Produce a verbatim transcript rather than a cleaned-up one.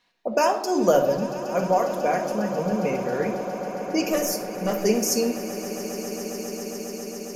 About eleven, I walked back to my home in Maybury because nothing seemed